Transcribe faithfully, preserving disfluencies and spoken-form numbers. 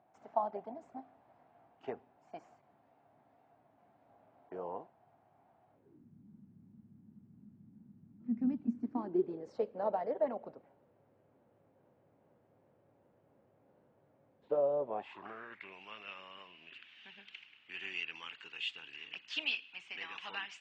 İstifa dediniz mi? Kim? Siz. Yok. Hükümet istifa dediğiniz şeklinde haberleri ben okudum. Dağ başını duman almış. Yürüyelim arkadaşlar diye. E, kimi mesela Megafon. Haber